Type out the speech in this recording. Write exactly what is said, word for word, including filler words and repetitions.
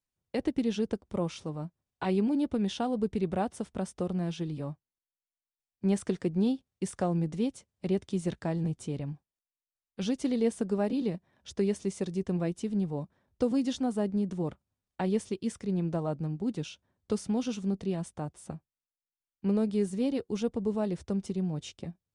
Это пережиток прошлого, а ему не помешало бы перебраться в просторное жилье. Несколько дней искал медведь редкий зеркальный терем. Жители леса говорили, что если сердитым войти в него, то выйдешь на задний двор, а если искренним да ладным будешь, то сможешь внутри остаться. Многие звери уже побывали в том теремочке.